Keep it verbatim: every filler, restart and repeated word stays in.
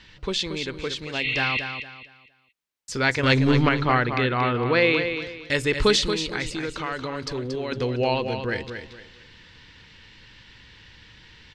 pushing me to push me like down, so that I can like move my car to get it out of the way. As they push me, I see the car going toward the wall of the bridge.